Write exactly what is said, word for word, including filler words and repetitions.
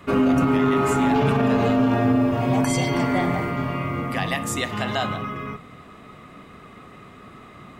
Galaxia Escaldada. Galaxia Escaldada.